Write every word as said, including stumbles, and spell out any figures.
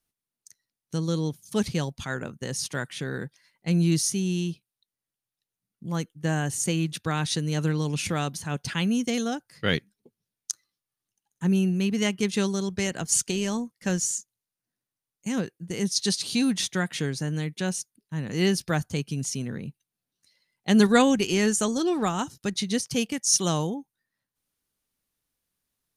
the little foothill part of this structure, and you see like the sagebrush and the other little shrubs, how tiny they look. Right. I mean, maybe that gives you a little bit of scale, because you know, it's just huge structures, and they're just, I don't know, it is breathtaking scenery. And the road is a little rough, but you just take it slow.